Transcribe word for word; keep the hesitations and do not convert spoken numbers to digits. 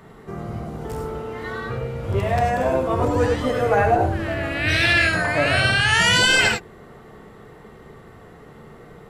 耶，妈妈过几天就来了。